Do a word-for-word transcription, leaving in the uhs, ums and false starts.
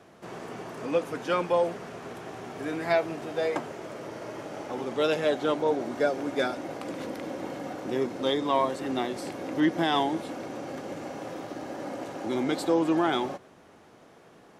I looked for Jumbo. They didn't have them today. I would have rather had Jumbo, but we got what we got. They're, they're large and nice. Three pounds. We're gonna mix those around.